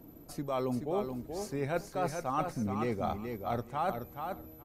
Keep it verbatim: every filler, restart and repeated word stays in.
वालों को सेहत का साथ मिलेगा, अर्थात